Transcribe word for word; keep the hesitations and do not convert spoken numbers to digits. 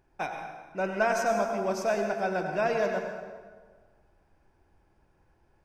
na nasa matiwasay na kalagayan at